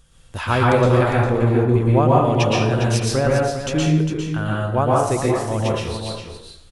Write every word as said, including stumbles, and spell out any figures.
The high level category will be one module and express two and one-sixth modules.